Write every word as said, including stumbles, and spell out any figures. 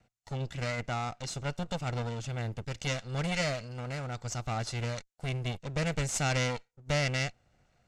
concreta e soprattutto farlo velocemente, perché morire non è una cosa facile, quindi è bene pensare bene